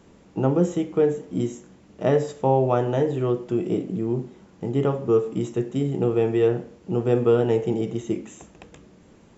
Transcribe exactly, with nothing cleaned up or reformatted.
number sequence is S four one nine zero two eight U and date of birth is thirty November November nineteen eighty six